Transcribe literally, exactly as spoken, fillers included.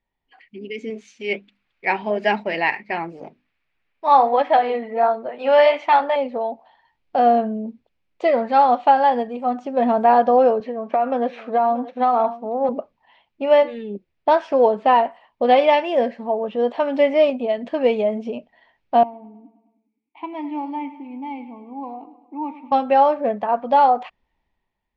一个星期，然后再回来这样子。哦，我想也是这样的，因为像那种，嗯，这种蟑螂泛滥的地方，基本上大家都有这种专门的除蟑除蟑螂服务吧。因为嗯当时我在我在意大利的时候，我觉得他们对这一点特别严谨。嗯，他们就类似于那种，如果如果厨房标准达不到，